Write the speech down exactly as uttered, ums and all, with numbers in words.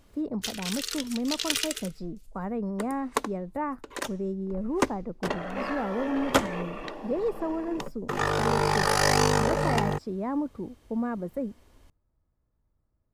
sai in faɗa musu maimakon kai ka je. Ƙwaron ya yarda, kurege ya ruga da gudu zuwa wurin mutane. Da ya isa wurinsu sai ya ce, Wata ya ce ya mutu kuma ba zai